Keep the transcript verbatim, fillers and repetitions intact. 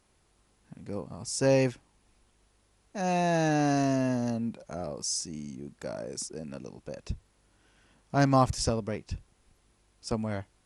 There we go. I'll save. And I'll see you guys in a little bit. I'm off to celebrate somewhere